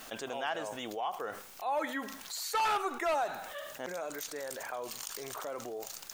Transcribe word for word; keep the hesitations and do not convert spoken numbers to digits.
And oh, that no. is the Whopper. Oh, you son of a gun! I don't understand how incredible